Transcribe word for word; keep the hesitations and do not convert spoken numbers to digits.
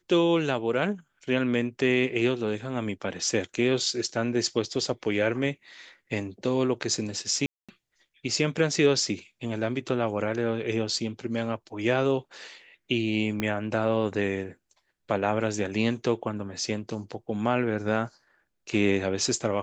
ámbito laboral, realmente ellos lo dejan a mi parecer, que ellos están dispuestos a apoyarme en todo lo que se necesite. Y siempre han sido así. En el ámbito laboral, ellos, ellos siempre me han apoyado y me han dado de palabras de aliento cuando me siento un poco mal, ¿verdad? Que a veces trabajo